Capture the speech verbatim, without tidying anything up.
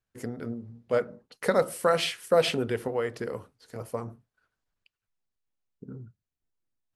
and, and but kind of fresh, fresh in a different way too. It's kind of fun. Yeah.